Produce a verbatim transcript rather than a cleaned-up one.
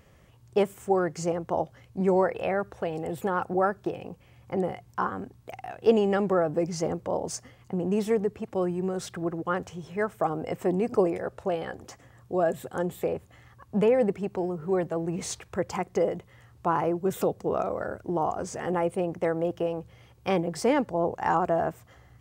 If, for example, your airplane is not working, and the, um, any number of examples, I mean, these are the people you most would want to hear from if a nuclear plant was unsafe. They are the people who are the least protected by whistleblower laws, and I think they're making an example out of